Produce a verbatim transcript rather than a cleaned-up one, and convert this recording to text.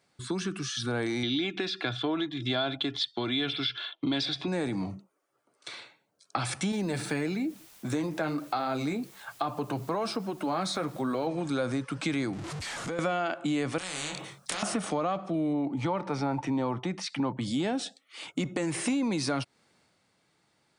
βοηθούσε τους Ισραηλίτες καθ' όλη τη διάρκεια της πορείας τους μέσα στην έρημο. Αυτοί οι νεφέλοι δεν ήταν άλλοι από το πρόσωπο του άσαρκου λόγου, δηλαδή του Κυρίου. Βέβαια, οι Εβραίοι κάθε φορά που γιόρταζαν την εορτή της κοινοπηγίας υπενθύμιζαν